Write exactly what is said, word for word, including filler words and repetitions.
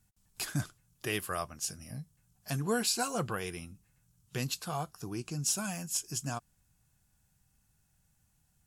Dave Robinson here. And we're celebrating. Bench Talk, The Week in Science, is now